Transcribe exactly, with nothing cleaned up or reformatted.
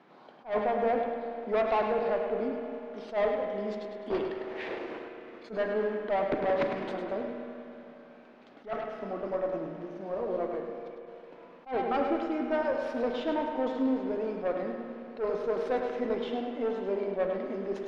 Out of that, your target has to be to solve at least eight. So that we will talk about it sometime. Yeah, so motor motor thing. This is more overall. Alright, now if you see the selection of question is very important. So, so set selection is very important in this